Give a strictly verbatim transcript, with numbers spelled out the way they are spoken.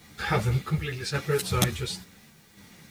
have them completely separate, so I just